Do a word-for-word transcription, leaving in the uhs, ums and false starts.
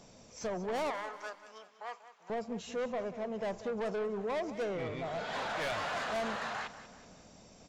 so well that he wasn't sure by the time he got through whether he was gay or not. Yeah. And